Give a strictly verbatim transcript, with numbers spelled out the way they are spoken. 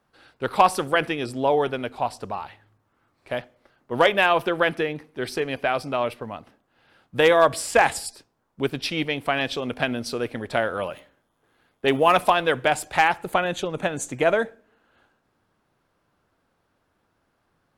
Their cost of renting is lower than the cost to buy. Okay? But right now, if they're renting, they're saving one thousand dollars per month. They are obsessed with achieving financial independence so they can retire early. They want to find their best path to financial independence together.